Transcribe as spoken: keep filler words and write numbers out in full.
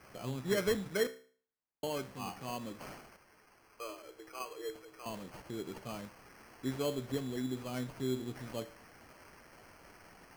I want yeah, they they all from the comics, uh, the comic, yeah, the comics too at the time. These are all the Jim Lee designs too. This is like